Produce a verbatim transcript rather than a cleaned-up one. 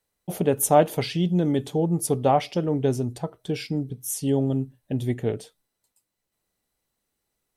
Laufe der Zeit verschiedene Methoden zur Darstellung der syntaktischen Beziehungen entwickelt.